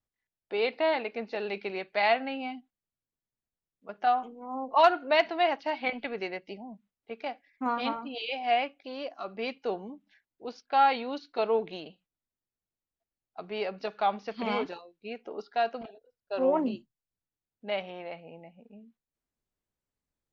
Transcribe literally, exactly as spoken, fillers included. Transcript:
पेट है लेकिन चलने के लिए पैर नहीं है। बताओ। हाँ और मैं तुम्हें अच्छा हिंट भी दे देती हूँ। ठीक है। हाँ हिंट हाँ। ये है कि अभी तुम उसका यूज करोगी। अभी अब जब काम से फ्री है। हो जाओगी तो उसका तुम यूज फोन। करोगी। नहीं नहीं नहीं।